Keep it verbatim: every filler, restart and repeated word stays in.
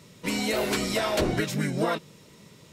We on, we on, bitch, we run.